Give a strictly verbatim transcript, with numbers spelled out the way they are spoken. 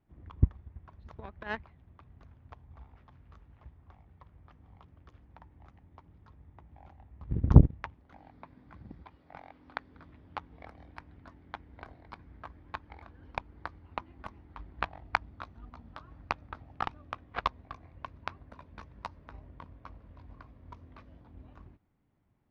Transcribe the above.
Just walk back.